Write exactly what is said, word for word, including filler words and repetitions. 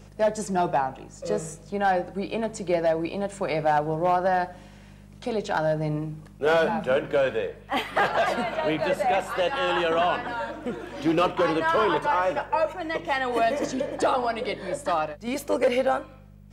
there are just no boundaries. Just, you know, we're in it together, we're in it forever. We'll rather kill each other than... No, love. Don't go there. We discussed that earlier on. Do not go to the toilet either. Open that can of worms that you don't want to get me started. Do you still get hit on?